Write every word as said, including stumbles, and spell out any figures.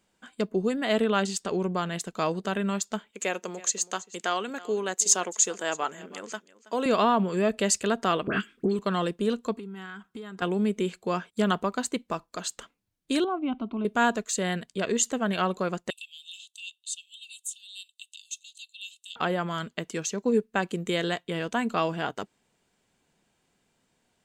ja puhuimme erilaisista urbaaneista kauhutarinoista ja kertomuksista, mitä olimme kuulleet sisaruksilta ja vanhemmilta. Oli jo aamuyö keskellä talvea. Ulkona oli pilkkopimeää, pientä lumitihkua ja napakasti pakkasta. Illanvietto tuli päätökseen ja ystäväni alkoivat tekemään lähtöä samalla vitsaillen, että uskaltaako lähteä ajamaan, että jos joku hyppääkin tielle ja jotain kauheaa tapahtuu.